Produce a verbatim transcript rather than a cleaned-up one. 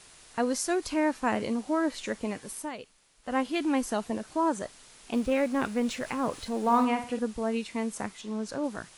I was so terrified and horror-stricken at the sight that I hid myself in a closet, and dared not venture out till long after the bloody transaction was over.